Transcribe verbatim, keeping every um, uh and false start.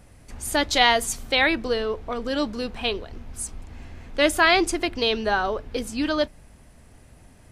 such as fairy blue or little blue penguins. Their scientific name, though, is Eucalyptus